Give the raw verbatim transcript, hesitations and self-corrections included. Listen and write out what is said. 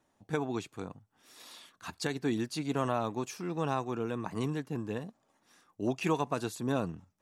배워보고 싶어요. 갑자기 또 일찍 일어나고 출근하고 이러려면 많이 힘들 텐데 오 킬로그램가 빠졌으면